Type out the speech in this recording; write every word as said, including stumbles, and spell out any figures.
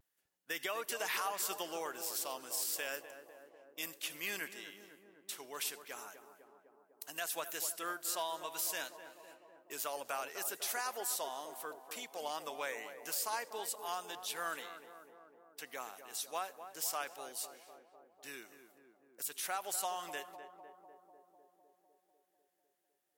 They go to the house of the Lord, as the psalmist said, in community to worship God. And that's what this third psalm of ascent is all about. It's a travel song for people on the way, disciples on the journey to God. It's what disciples do. It's a travel song that